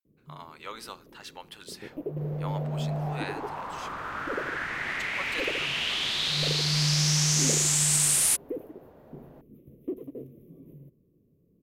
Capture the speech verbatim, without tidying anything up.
어, 여기서 다시 멈춰주세요. 영화 보신 후에 들어주시고 첫 번째 내용